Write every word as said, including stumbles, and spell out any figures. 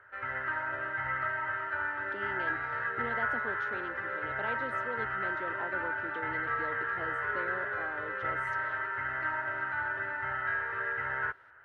And, you know, that's a whole training component. But I just really commend you on all the work you're doing in the field, because there are just